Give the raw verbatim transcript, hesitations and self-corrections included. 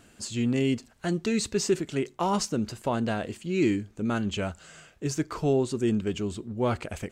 as you need, and do specifically ask them to find out if you, the manager, is the cause of the individual's work ethic